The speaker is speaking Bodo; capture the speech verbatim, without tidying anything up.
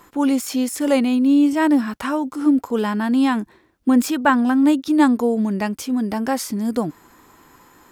पलिसि सोलायनायनि जानो हाथाव गोहोमखौ लानानै आं मोनसे बांलांनाय गिनांगौ मोन्दांथि मोनदांगासिनो दं।